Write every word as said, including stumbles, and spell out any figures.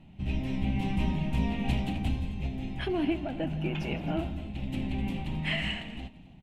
हमारी मदद कीजिए माँ।